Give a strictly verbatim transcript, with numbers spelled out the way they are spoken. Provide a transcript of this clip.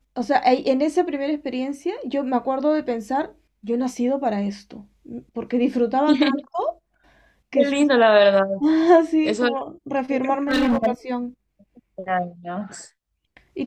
O sea, ahí- en esa primera experiencia yo me acuerdo de pensar, yo he nacido para esto, porque disfrutaba tanto que Qué fue lindo, la verdad. así Eso como es reafirmarme en mi vocación. extraño.